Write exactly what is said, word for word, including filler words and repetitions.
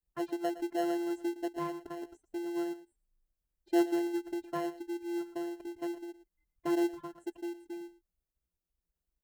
How do let them go and listen to the bagpipes in the woods? Children who contrive to be beautiful and contented, that intoxicates me.